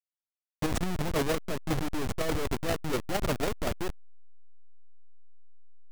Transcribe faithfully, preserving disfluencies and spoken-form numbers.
If you want to work like you do yourself, or the you want to work like it,